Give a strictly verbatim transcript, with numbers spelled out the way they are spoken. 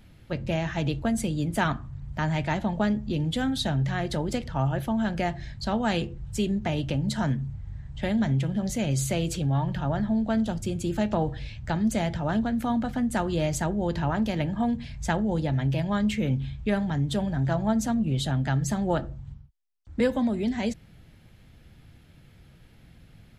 域嘅系列軍事演習，但係解放軍仍將常態組織台海方向嘅所謂戰備警巡。蔡英文總統星期四前往台灣空軍作戰指揮部，感謝台灣軍方不分晝夜守護台灣嘅領空，守護人民嘅安全，讓民眾能夠安心如常咁生活。美國國務院喺